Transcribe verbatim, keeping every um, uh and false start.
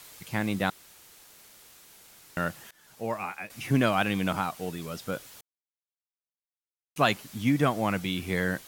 counting down, or, or uh, who knows? I don't even know how old he was, but like, you don't want to be here.